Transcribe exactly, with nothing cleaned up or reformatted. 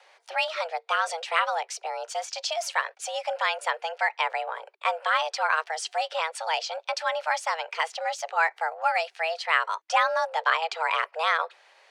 three hundred thousand travel experiences to choose from, so you can find something for everyone. And Viator offers free cancellation and twenty-four seven customer support for worry-free travel. Download the Viator app now